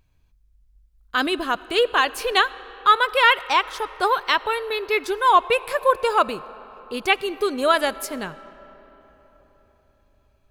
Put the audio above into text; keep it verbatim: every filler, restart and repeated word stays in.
আমি ভাবতেই পারছি না আমাকে আর এক সপ্তাহ অ্যাপয়েন্টমেন্টের জন্য অপেক্ষা করতে হবে। এটা কিন্তু নেওয়া যাচ্ছে না।